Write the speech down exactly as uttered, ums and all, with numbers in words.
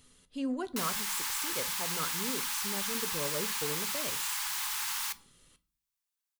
He would not have succeeded had not Mewks met him the doorway full in the face.